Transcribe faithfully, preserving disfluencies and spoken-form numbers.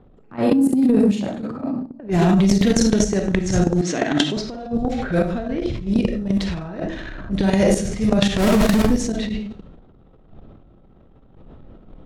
eigens in die Löwenstadt gekommen? Wir haben die Situation, dass der Polizeiberuf ist ein anspruchsvoller Beruf, körperlich wie mental. Und daher ist das Thema Steuerung natürlich